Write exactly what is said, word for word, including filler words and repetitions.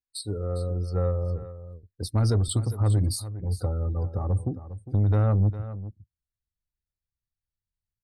ذا اسمها ذا بيرسوت اوف هابينس، لو تع- لو تعرفه الفيلم ده.